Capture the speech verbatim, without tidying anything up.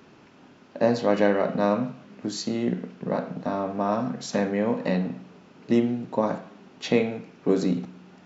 S Rajaratnam Lucy Ratnammah Samuel and Lim Guat Kheng Rosie